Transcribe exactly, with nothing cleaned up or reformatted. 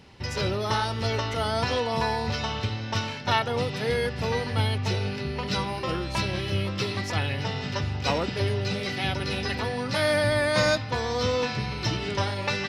So I must drive alone. I don't care for a mansion on her sinking sand. Lord, build me a cabin in the corner.